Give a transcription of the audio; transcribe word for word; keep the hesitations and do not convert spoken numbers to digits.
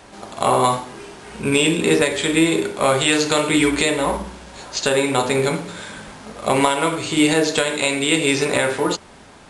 Uh, Neil is actually, uh, he has gone to U K now, studying in Nottingham. Uh, Manav, he has joined N D A, he is in Air Force.